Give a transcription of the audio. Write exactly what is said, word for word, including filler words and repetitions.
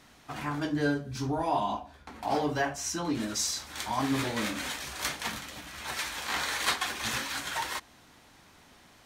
of having to draw all of that silliness on the balloon.